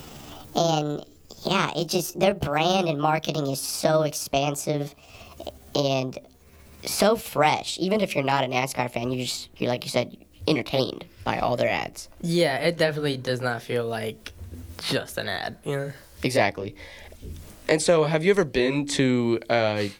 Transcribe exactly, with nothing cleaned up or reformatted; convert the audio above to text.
And yeah, it just, their brand and marketing is so expansive and so fresh. Even if you're not a NASCAR fan, you just, you're like you said, entertained by all their ads. Yeah, it definitely does not feel like just an ad. You know? Exactly. And so, have you ever been to uh,